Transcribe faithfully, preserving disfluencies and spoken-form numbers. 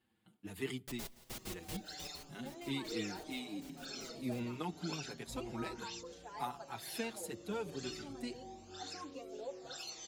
la vérité et la vie, hein, et, et, et, et on encourage la personne, on l'aide à, à faire cette œuvre de vérité.